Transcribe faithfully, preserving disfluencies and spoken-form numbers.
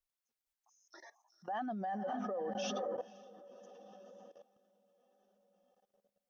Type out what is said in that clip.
Then a man approached.